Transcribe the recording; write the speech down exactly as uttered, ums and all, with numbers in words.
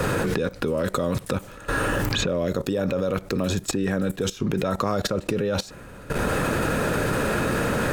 tiettyä aikaa, mutta se on aika pientä verrattuna sit siihen, että jos sun pitää kahdeksalta kirjasta